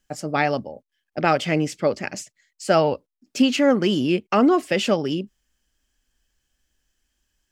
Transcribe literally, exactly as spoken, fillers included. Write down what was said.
that's available about Chinese protests. So Teacher Li unofficially